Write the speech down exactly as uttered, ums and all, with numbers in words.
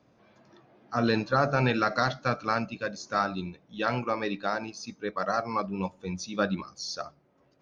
All'entrata nella Carta Atlantica di Stalin, gli anglo-americani si prepararono ad un'offensiva di massa.